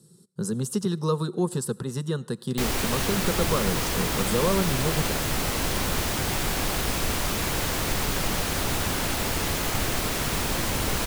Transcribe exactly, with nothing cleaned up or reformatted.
Заместитель главы офиса президента Кирилл Тимошенко добавил, что под завалами могут...